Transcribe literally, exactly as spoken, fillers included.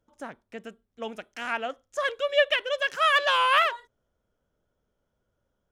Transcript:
จากแกจะลงจากคานแล้วฉันก็มีโอกาสจะลงจากคานเหรอ